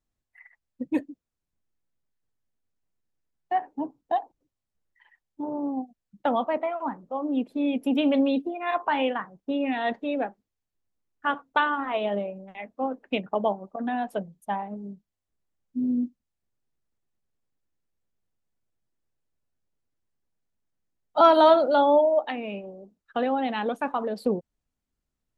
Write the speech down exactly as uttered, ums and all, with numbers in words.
อืมแต่ว่าไปไต้หวันก็มีที่จริงๆมันมีที่น่าไปหลายที่นะที่แบบภาคใต้อะไรอย่างเงี้ยก็เห็นเขาบอกว่าก็น่าสนใจอืมเออแล้วแล้วไอเขาเรียกว่าอะไรนะรถไฟความเร็วสูง